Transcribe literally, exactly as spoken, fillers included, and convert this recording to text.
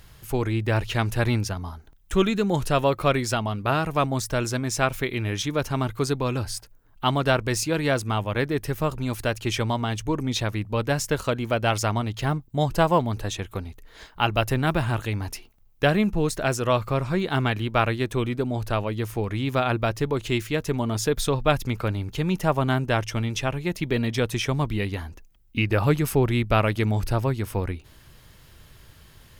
فوری در کمترین زمان. تولید محتوا کاری زمانبر و مستلزم صرف انرژی و تمرکز بالاست. اما در بسیاری از موارد اتفاق می‌افتد که شما مجبور می‌شوید با دست خالی و در زمان کم محتوا منتشر کنید. البته نه به هر قیمتی. در این پست از راهکارهای عملی برای تولید محتوای فوری و البته با کیفیت مناسب صحبت می‌کنیم که می‌توانند در چنین شرایطی به نجات شما بیایند. ایده‌های فوری برای محتوای فوری.